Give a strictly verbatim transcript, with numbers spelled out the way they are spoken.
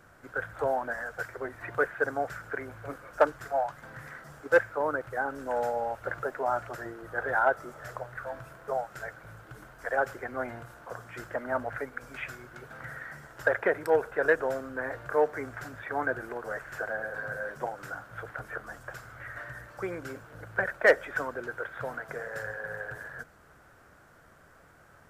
di persone, perché poi si può essere mostri in, in tanti modi, di persone che hanno perpetuato dei, dei reati nei confronti di donne, reati che noi oggi chiamiamo femminicidi, perché rivolti alle donne proprio in funzione del loro essere donna, sostanzialmente. Quindi perché ci sono delle persone che